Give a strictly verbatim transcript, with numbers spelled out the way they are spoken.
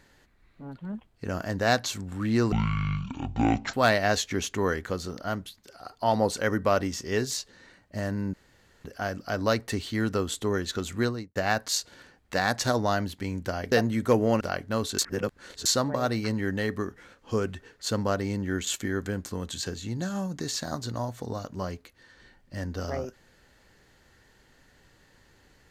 Mm-hmm. You know, and that's really that's why I asked your story, because I'm almost everybody's is, and I I like to hear those stories, because really that's that's how Lyme's being diagnosed. Then you go on a diagnosis. Somebody in your neighborhood, somebody in your sphere of influence who says, you know, this sounds an awful lot like, and uh, right.